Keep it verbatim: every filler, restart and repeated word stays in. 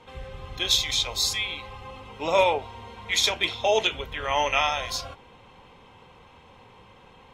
This you shall see. Lo, you shall behold it with your own eyes.